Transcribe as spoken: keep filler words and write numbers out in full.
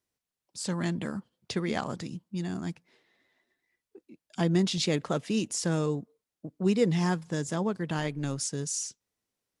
surrender to reality. You know, like I mentioned, she had club feet. So we didn't have the Zellweger diagnosis